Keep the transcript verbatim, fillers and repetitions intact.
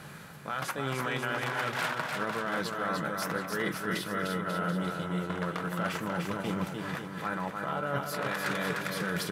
Last thing you might not have, rubberized grommets. They're great for sort of uh, making more professional looking vinyl products, and it serves